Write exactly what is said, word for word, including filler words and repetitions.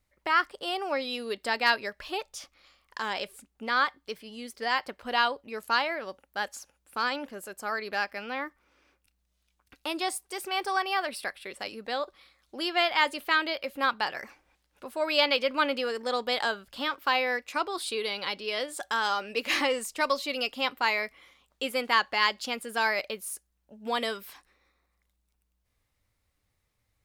back in where you dug out your pit. Uh, if not, if you used that to put out your fire, well, that's fine because it's already back in there. And just dismantle any other structures that you built. Leave it as you found it, if not better. Before we end, I did want to do a little bit of campfire troubleshooting ideas, um, because troubleshooting a campfire isn't that bad. Chances are it's one of